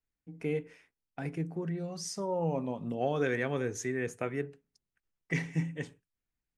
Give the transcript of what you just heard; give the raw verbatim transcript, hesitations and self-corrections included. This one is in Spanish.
Que, ay, qué curioso. No, no, deberíamos decir, está bien.